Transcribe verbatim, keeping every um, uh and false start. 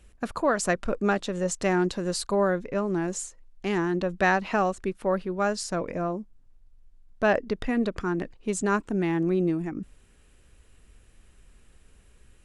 Of course, I put much of this down to the score of illness and of bad health before he was so ill. But depend upon it, he's not the man we knew him.